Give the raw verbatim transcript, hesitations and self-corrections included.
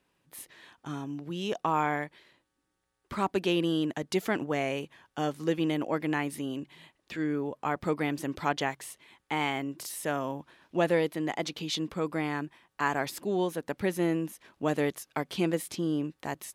Um, we are propagating a different way of living and organizing through our programs and projects. And so whether it's in the education program at our schools, at the prisons, whether it's our Canvas team that's